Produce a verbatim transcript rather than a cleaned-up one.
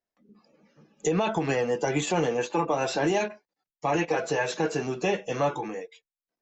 Emakumeen eta gizonen estropada sariak parekatzea eskatzen dute emakumeek.